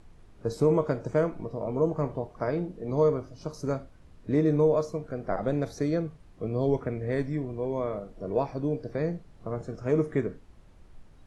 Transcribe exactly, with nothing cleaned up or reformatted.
بس هما كان تفاهم عمرهم ما كانوا متوقعين ان هو يبقى الشخص ده. ليه؟ لان هو اصلا كان تعبان نفسيا، وان هو كان هادي، وان هو لوحده، انت فاهم، فما كانش متخيله في كده.